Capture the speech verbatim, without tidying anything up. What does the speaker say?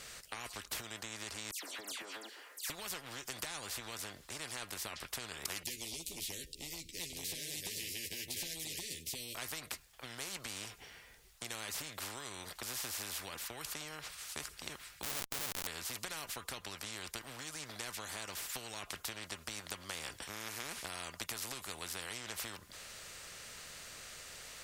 opportunity that he's been given. He wasn't re- in Dallas. He wasn't. He didn't have this opportunity. He did look at his shirt. He, he, he, he saw what he did. He saw what he did. So I think maybe, you know, as he grew, because this is his what fourth year, fifth year, whatever it is. He's been out for a couple of years, but really never had a full opportunity to be the man. Mm-hmm. Uh, because Luka was there, even if you're.